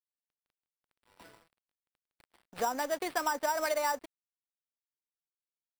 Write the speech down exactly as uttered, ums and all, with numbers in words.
જામનગરથી સમાચાર મળી રહ્યા છે।